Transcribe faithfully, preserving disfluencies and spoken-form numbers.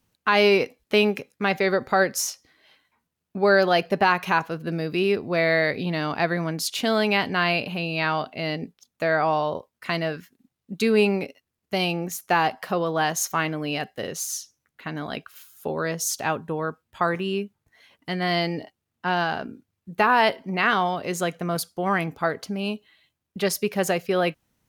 I think my favorite parts were like the back half of the movie where, you know, everyone's chilling at night, hanging out, and they're all kind of doing things that coalesce finally at this kind of like forest outdoor party. And then um, that now is like the most boring part to me, just because I feel like